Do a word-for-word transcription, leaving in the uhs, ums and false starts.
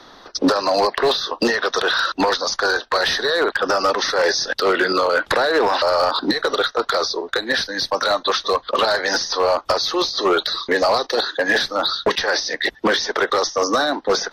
данному вопросу. Некоторых, можно сказать, поощряют, когда нарушается то или иное правило, а некоторых наказывают. Конечно, несмотря на то, что равенство отсутствует, виноваты, конечно, участники. Мы все прекрасно знаем, после